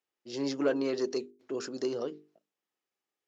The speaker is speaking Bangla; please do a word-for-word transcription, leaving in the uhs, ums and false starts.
জিনিসগুলা নিয়ে যেতে একটু অসুবিধাই হয়।